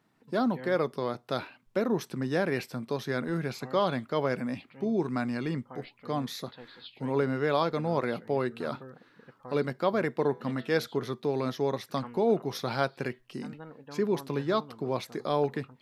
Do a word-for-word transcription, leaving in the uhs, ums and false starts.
Janu kertoo, että perustimme järjestön tosiaan yhdessä kahden kaverini, Puurman ja Limppu, kanssa, kun olimme vielä aika nuoria poikia. Olimme kaveriporukkamme keskuudessa tuolloin suorastaan koukussa Hattrickiin. Sivusto oli jatkuvasti auki